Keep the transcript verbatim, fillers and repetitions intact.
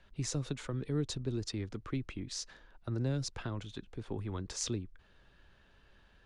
He suffered from irritability of the prepuce, and the nurse powdered it before he went to sleep.